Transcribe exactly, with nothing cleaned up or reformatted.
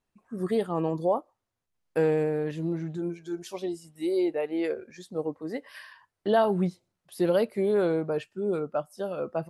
découvrir un endroit, heu, je me de me de me changer les idées et d'aller, heu, juste me reposer. Là, oui, c'est vrai que, heu, bah, je peux, heu, partir, heu, pas